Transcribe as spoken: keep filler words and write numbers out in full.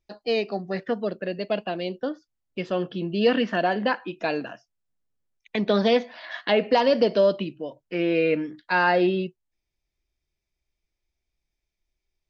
eh, compuesto por tres departamentos, que son Quindío, Risaralda y Caldas. Entonces, hay planes de todo tipo. Eh, hay